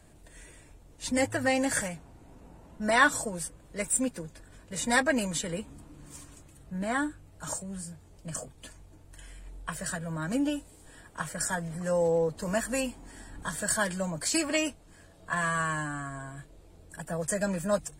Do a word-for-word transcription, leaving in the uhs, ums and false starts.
שני תווי נכה, מאה אחוז לצמיתות, לשני הבנים שלי, מאה אחוז נכות. אף אחד לא מאמין לי, אף אחד לא תומך בי, אף אחד לא מקשיב לי. אה... אתה רוצה גם לבנות